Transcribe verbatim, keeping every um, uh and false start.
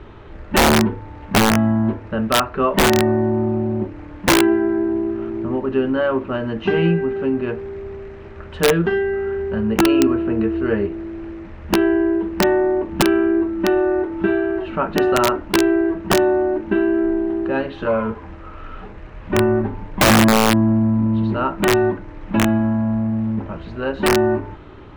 then back up. And what we're doing there, we're playing the G with finger two and the E with finger three. Just practice that. Okay, so just that. Practice this.